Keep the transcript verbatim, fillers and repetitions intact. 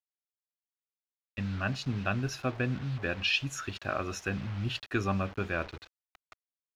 In manchen Landesverbänden werden Schiedsrichterassistenten nicht gesondert bewertet.